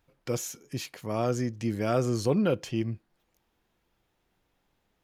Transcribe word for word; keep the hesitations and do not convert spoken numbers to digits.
dass ich quasi diverse Sonderthemen